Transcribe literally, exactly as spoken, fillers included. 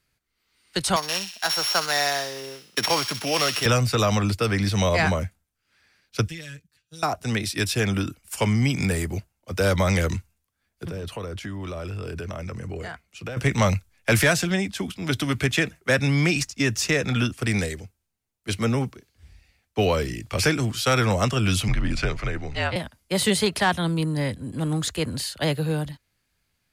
beton, ikke? Altså, som er... Øh... Jeg tror, hvis du bruger noget i kælderen, så larmer det stadigvæk lige så meget ja. op på mig. Så det er klart den mest irriterende lyd fra min nabo, og der er mange af dem. Der, jeg tror, der er tyve lejligheder i den ejendom, jeg bor i. Ja. Så der er pænt mange. halvfjerds ni tusind, hvis du vil pitche ind. Hvad er den mest irriterende lyd for din nabo? Hvis man nu bor i et parcelhus, så er det nogle andre lyd, som kan blive irriterende for naboen. Ja. Ja. Jeg synes helt klart, når, min, når nogen skændes, og jeg kan høre det.